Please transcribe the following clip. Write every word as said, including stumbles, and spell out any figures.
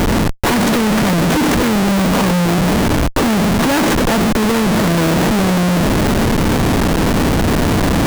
Just up the road from me.